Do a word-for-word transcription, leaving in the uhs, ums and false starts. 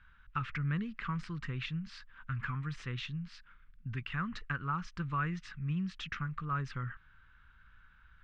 After many consultations and conversations, the Count at last devised means to tranquilize her.